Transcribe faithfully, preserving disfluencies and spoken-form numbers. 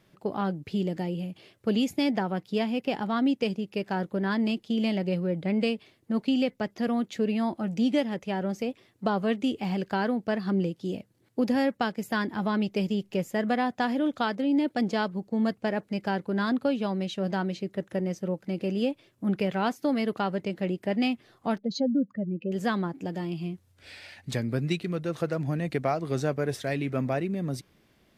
को आग भी लगाई है। पुलिस ने दावा किया है कि अवामी तहरीक के कारकुनान ने कीलें लगे हुए डंडे, नुकीले पत्थरों, छुरियों और दीगर हथियारों से बावर्दी एहलकारों पर हमले किए। उधर पाकिस्तान अवामी तहरीक के सरबराह ताहिरुल कादरी ने पंजाब हुकूमत पर अपने कारकुनान को यौम शोहदा में शिरकत करने से रोकने के लिए उनके रास्तों में रुकावटें खड़ी करने और तशद्दुद करने के इल्जामात लगाए हैं। जंगबंदी की मुद्दत खत्म होने के बाद गजा पर इसराइली बमबारी में मज़ीद